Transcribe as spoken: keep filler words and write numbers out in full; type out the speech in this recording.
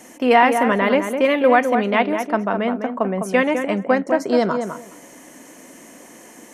actividades semanales tienen lugar seminarios, campamentos, convenciones, encuentros y demás.